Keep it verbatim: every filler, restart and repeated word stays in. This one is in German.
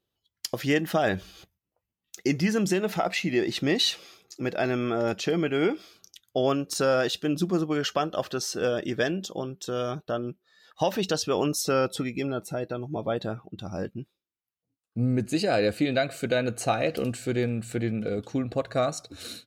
Auf jeden Fall. In diesem Sinne verabschiede ich mich mit einem äh, Tschö mit Ö und äh, ich bin super, super gespannt auf das äh, Event und äh, dann hoffe ich, dass wir uns äh, zu gegebener Zeit dann nochmal weiter unterhalten. Mit Sicherheit. Ja, vielen Dank für deine Zeit und für den für den äh, coolen Podcast.